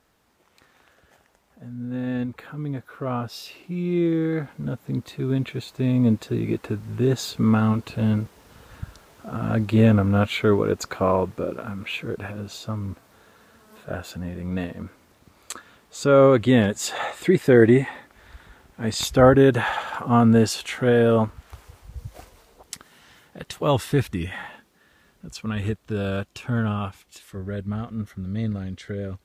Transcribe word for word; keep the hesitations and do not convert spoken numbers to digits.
And then coming across here, nothing too interesting until you get to this mountain. Uh, again, I'm not sure what it's called, but I'm sure it has some fascinating name. So again, it's three thirty. I started on this trail at twelve fifty. That's when I hit the turnoff for Red Mountain from the mainline trail.